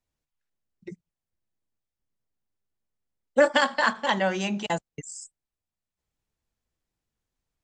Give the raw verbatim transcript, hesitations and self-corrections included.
Lo bien que haces.